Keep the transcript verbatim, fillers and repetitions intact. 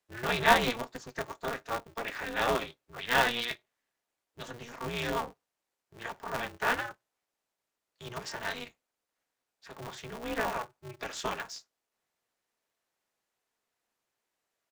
no hay nadie, vos te fuiste a acostar, estaba tu pareja al lado y no hay nadie, no sentís ruido, mirás por la ventana y no ves a nadie. O sea, como si no hubiera ni personas.